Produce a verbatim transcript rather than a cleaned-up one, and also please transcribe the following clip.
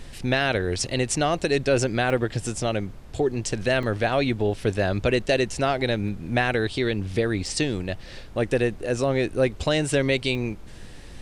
matters. And it's not that it doesn't matter because it's not important to them or valuable for them, but it, that it's not going to matter here and very soon. Like that it, as long as like plans they're making